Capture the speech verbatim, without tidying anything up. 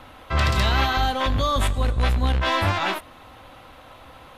Hallaron dos cuerpos muertos al